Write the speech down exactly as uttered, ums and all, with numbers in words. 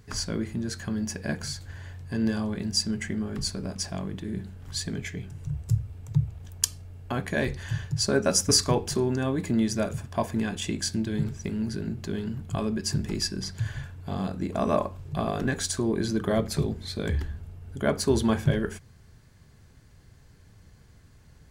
So we can just come into X, and now we're in symmetry mode, so that's how we do symmetry. Okay, so that's the sculpt tool. Now we can use that for puffing out cheeks and doing things and doing other bits and pieces. Uh, the other uh, next tool is the grab tool. So the grab tool is my favorite.